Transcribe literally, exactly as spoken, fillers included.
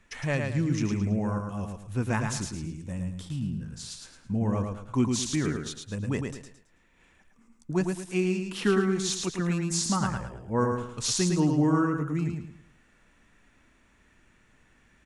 had usually more of vivacity than keenness, more of good spirits than wit, with a curious flickering smile or a single word of agreement.